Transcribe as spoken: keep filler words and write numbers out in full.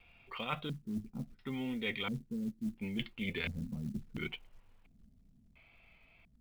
demokratisch durch Abstimmung der gleichberechtigten Mitglieder herbeigeführt.